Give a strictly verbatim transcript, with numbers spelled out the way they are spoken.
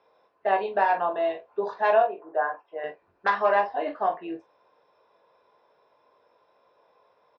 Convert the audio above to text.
در این برنامه دخترانی بودند که مهارت‌های کامپیوتر